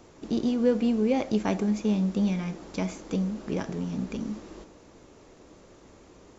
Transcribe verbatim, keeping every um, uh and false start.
it it will be weird if I don't say anything and I just think without doing anything